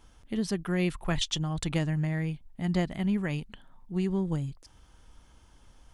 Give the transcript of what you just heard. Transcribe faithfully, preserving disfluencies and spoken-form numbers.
It is a grave question altogether, Mary, and at any rate we will wait.